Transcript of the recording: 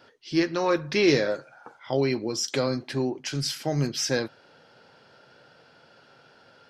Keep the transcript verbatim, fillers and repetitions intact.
He had no idea how he was going to transform himself.